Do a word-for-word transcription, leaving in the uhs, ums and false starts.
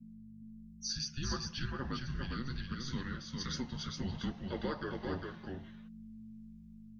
Si stima che circa mezzo milione di persone sia stato sepolto a Bagarkov.